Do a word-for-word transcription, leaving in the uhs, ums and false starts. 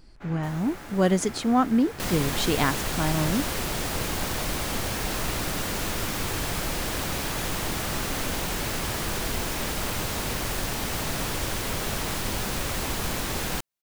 "Well, what is it you want me to do?" she asked finally.